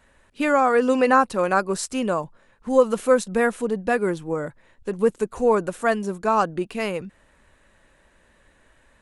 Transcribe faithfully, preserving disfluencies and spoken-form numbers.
Here are Illuminato and Agostino, who of the first barefooted beggars were, that with the cord the friends of God became.